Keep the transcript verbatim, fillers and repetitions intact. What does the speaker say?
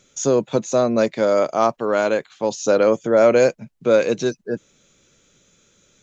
So it puts on like a operatic falsetto throughout it, but it just it